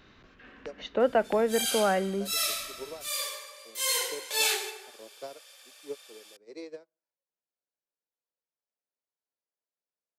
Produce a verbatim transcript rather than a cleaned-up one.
Что такое виртуальный?